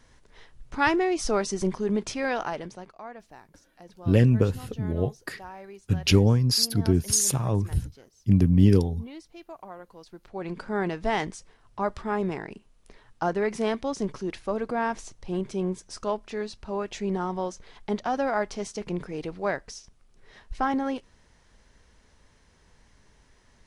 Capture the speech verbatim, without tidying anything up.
Primary sources include material items like artifacts, as well Lambeth as personal journals, Walk diaries, letters, adjoins to the south in the middle. Newspaper articles reporting current events are primary. Other examples include photographs, paintings, sculptures, poetry, novels, and other artistic and creative works. Finally,